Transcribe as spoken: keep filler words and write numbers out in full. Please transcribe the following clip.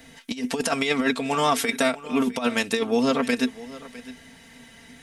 Y después también ver cómo nos afecta grupalmente. Vos de repente